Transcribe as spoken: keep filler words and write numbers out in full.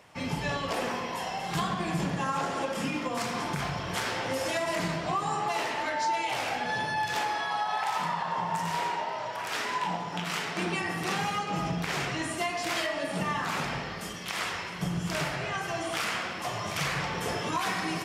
We filled hundreds of thousands of people. If there was a movement for change, we can fill this sanctuary with sound. So feel this heartbeat.